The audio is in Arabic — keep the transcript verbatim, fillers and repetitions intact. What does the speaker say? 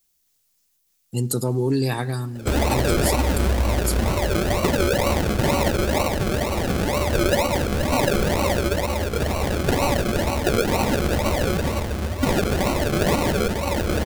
انت طب قول لي حاجة عن الحاجات اللي بتسمعها اسمعها.